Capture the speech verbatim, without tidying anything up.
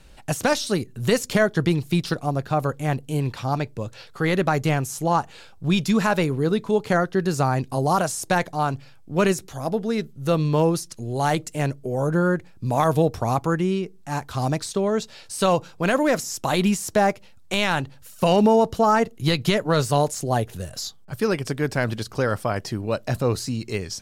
especially this character being featured on the cover and in comic book, created by Dan Slott. We do have a really cool character design, a lot of spec on what is probably the most liked and ordered Marvel property at comic stores. So whenever we have Spidey spec and FOMO applied, you get results like this. I feel like it's a good time to just clarify to what F O C is.